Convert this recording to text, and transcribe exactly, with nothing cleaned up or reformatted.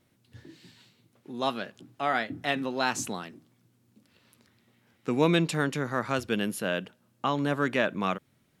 Love it. All right, and the last line. The woman turned to her husband and said, I'll never get moder-